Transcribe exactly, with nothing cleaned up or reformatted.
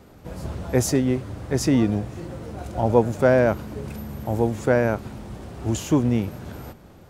Essayez, essayez-nous. On va vous faire, on va vous faire vous souvenir